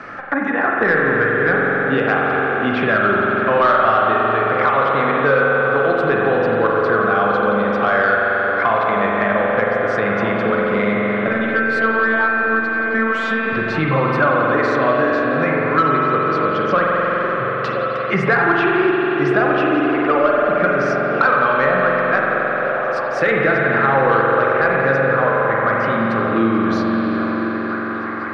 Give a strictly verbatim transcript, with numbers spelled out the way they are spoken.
Gotta get out there a little bit, you know? You have to, each and every week. Or uh, the, the, the college game, the, the ultimate bulletin board material now is when the entire college game day panel picks the same team to win a game. And then you hear the story afterwards, they were sitting at the team hotel and they saw this and then they really flipped the switch. It's like, is that what you need? Is that what you need to get going? Because, I don't know, man, like, that, saying Desmond Howard, like, having Desmond Howard pick my team to lose